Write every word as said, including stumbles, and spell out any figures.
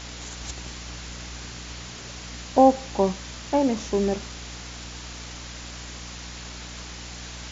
окко эми шумер